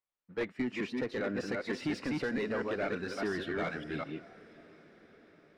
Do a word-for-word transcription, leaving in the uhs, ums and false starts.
Big futures ticket on the Sixers. He's concerned they don't get out of this series without him.